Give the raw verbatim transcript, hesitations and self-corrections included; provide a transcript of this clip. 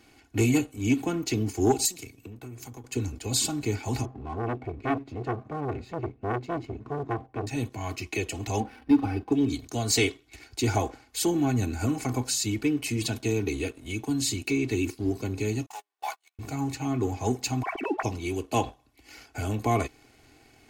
尼日爾軍政府星期五對法國進行咗新嘅口頭猛烈抨擊，指責巴黎星期五支持該國並且係罷黜嘅總統，呢個係公然干涉。之後，數萬人響法國士兵駐紮嘅尼日爾軍事基地附近嘅一個環形交叉路口參加抗議活動。響巴黎，